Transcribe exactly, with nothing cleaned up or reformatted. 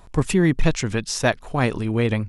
Porfiry Petrovich sat quietly waiting.